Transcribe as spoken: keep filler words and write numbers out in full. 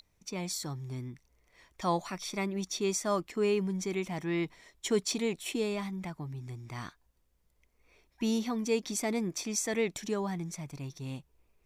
지할 수 없는 더 확실한 위치에서 교회의 문제를 다룰 조치를 취해야 한다고 믿는다. B 형제의 기사는 질서를 두려워하는 자들에게